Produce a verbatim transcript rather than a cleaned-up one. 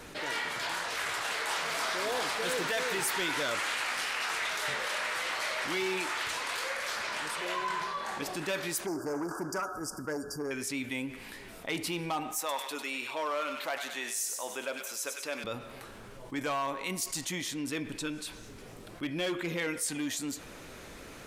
Mister Deputy Speaker, we, Mister Deputy Speaker, we conduct this debate here this evening, eighteen months after the horror and tragedies of the eleventh of September, with our institutions impotent, with no coherent solutions